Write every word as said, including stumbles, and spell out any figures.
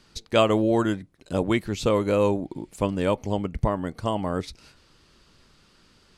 got awarded a week or so ago from the Oklahoma Department of Commerce